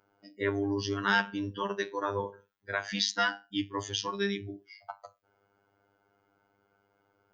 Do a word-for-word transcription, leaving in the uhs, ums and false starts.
evolucionà a pintor decorador, grafista i professor de dibuix.